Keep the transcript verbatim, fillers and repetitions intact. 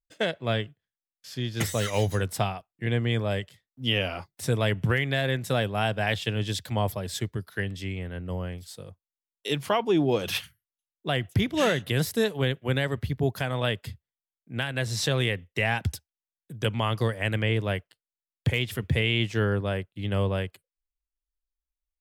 like she's just like over the top. You know what I mean? Like yeah, to like bring that into like live action, it would just come off like super cringy and annoying. So it probably would. Like people are against it when whenever people kind of like not necessarily adapt the manga or anime like page for page or like, you know, like